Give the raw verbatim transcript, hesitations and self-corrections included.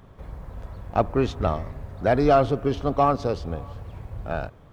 of Krishna. That is also Krishna consciousness. Uh,